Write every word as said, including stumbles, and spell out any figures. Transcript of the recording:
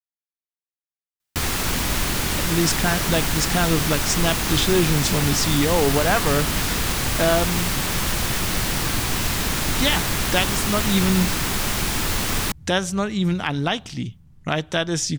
these kind like this kind of like snap decisions from the C E O or whatever. Um, yeah, that is not even that is not even unlikely, right? That is you